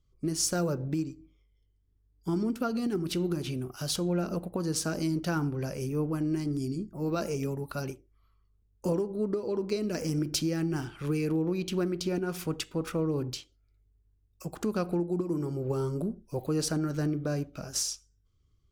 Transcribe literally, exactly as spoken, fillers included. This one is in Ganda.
n'essaawa bbiri. Omuntu agenda mu kibuga kino asobola okukozesa entambula ey'obwannannyini oba ey'olukale. Oluguudo olugenda e Mityana lwero oluyitibwa Mityana Fort Portal Road. Okutuuka ku luguudo luno mu bwangu okozesa Northern Bypass.